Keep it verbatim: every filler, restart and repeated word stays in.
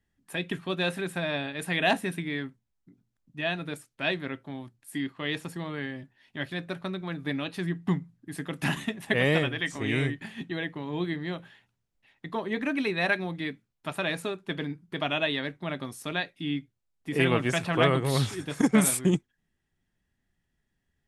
sabes que el juego te va a hacer esa, esa gracia, así que ya no te asustáis, pero es como si jugáis eso así como de. Imagina estar jugando como de noche así, ¡pum! Y se corta, se corta la Eh, tele como yo, sí. y, y me como, oh, qué mío. Es como, yo creo que la idea era como que pasara eso, te, pre- te parara y a ver como la consola y te Y hiciera como el volví a ese flash a blanco juego, como. psh, y te asustara así. Sí.